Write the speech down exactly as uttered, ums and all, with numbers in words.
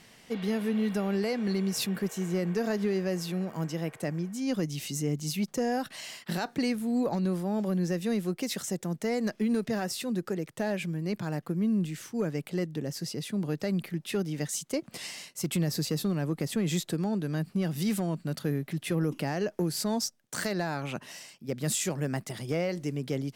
Et bienvenue dans l'E M, l'émission quotidienne de Radio Évasion, en direct à midi, rediffusée à dix-huit heures. Rappelez-vous, en novembre, nous avions évoqué sur cette antenne une opération de collectage menée par la commune du Fou avec l'aide de l'association Bretagne Culture Diversité. C'est une association dont la vocation est justement de maintenir vivante notre culture locale au sens très large. Il y a bien sûr le matériel, des mégalithes